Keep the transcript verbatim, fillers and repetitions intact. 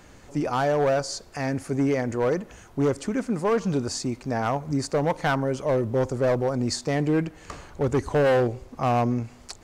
the iOS and for the Android. We have two different versions of the Seek now. These thermal cameras are both available in the standard, what they call um,